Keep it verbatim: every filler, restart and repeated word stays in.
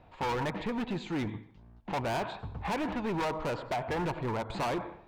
for an activity stream. For that, head into the WordPress backend of your website